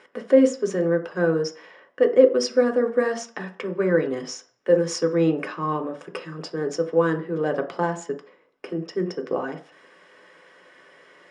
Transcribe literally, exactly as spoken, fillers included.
The face was in repose, but it was rather rest after weariness than the serene calm of the countenance of one who led a placid, contented life.